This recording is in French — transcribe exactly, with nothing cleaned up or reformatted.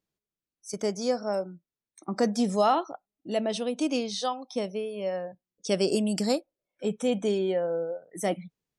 C'est-à-dire, euh, en Côte d'Ivoire, la majorité des gens qui avaient, euh, qui avaient émigré étaient des euh, agriculteurs.